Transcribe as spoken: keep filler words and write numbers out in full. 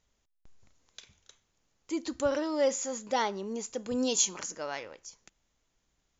ты тупорылое создание мне с тобой нечем разговаривать